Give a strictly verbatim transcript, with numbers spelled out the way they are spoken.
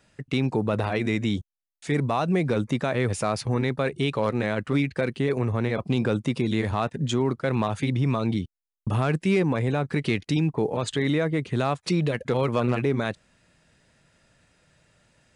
Team को बधाई दे दी। फिर बाद में गलती का एहसास होने पर एक और नया ट्वीट करके उन्होंने अपनी गलती के लिए हाथ जोड़कर माफ़ी भी मांगी। भारतीय महिला क्रिकेट टीम को ऑस्ट्रेलिया के खिलाफ टी ट्वेंटी वनडे मैच